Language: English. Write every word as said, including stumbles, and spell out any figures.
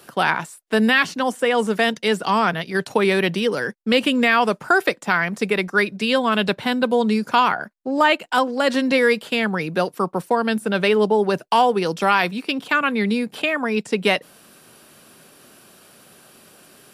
class. The national sales event is on at your Toyota dealer, making now the perfect time to get a great deal on a dependable new car. Like a legendary Camry built for performance and available with all-wheel drive, you can count on your new Camry to get